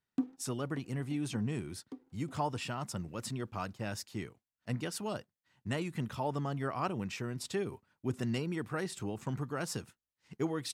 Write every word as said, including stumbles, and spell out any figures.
Celebrity interviews or news, you call the shots on what's in your podcast queue. And guess what? Now you can call them on your auto insurance too with the Name Your Price tool from Progressive. It works